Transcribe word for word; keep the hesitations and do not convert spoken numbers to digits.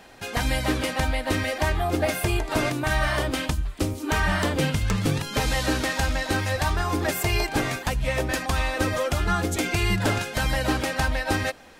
Dame, dame, dame, dame, dame un besito, mami, mami. Dame, dame, dame, dame, dame un besito. Ay, que me muero por unos chiquitos. Dame, dame, dame, dame.